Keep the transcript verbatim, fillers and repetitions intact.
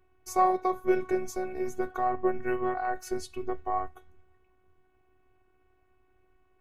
South of Wilkinson is the Carbon River access to the park.